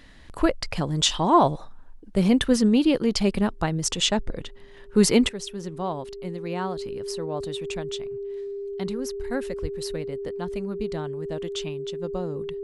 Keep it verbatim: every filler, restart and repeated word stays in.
Quit Kellynch Hall! The hint was immediately taken up by Mister Shepherd, whose interest was involved in the reality of Sir Walter's retrenching, and who was perfectly persuaded that nothing would be done without a change of abode.